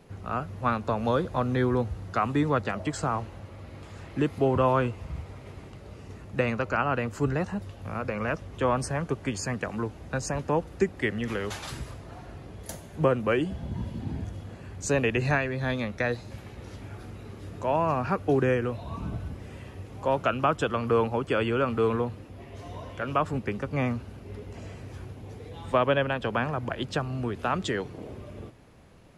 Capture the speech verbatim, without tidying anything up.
Đó, hoàn toàn mới, on new luôn. Cảm biến va chạm trước sau, lipo đôi, đèn tất cả là đèn full led hết. Đó, đèn led cho ánh sáng cực kỳ sang trọng luôn, ánh sáng tốt, tiết kiệm nhiên liệu, bền bỉ. Xe này đi hai mươi hai nghìn cây, có hát u đê luôn, có cảnh báo trệt làn đường, hỗ trợ giữa làn đường luôn, cảnh báo phương tiện cắt ngang. Và bên em đang chào bán là bảy trăm mười tám triệu.